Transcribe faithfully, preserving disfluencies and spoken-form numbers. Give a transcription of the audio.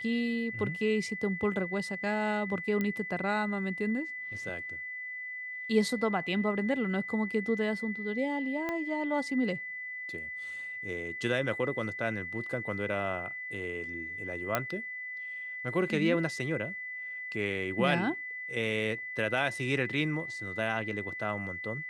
aquí? ¿Por Ujú. qué hiciste un pull request acá? ¿Por qué uniste esta rama? ¿Me entiendes? Exacto. Y eso toma tiempo aprenderlo, no es como que tú te das un tutorial y ay, ya lo asimilé. Sí. Eh, yo también me acuerdo cuando estaba en el bootcamp, cuando era el, el ayudante. Me acuerdo que había Ujú. una señora que igual ¿Ya? eh, trataba de seguir el ritmo, se notaba que le costaba un montón.